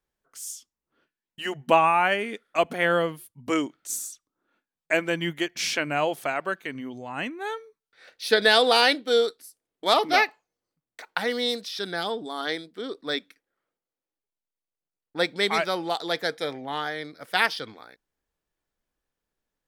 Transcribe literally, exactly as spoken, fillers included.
You buy a pair of boots and then you get Chanel fabric and you line them? Chanel lined boots. Well, no. that, I mean, Chanel lined boot, like, like maybe I, the, like a, the line, a fashion line.